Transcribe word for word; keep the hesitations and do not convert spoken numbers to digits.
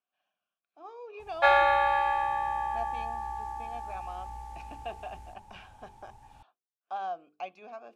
Oh, you know, nothing. Just being a grandma. um, I do have a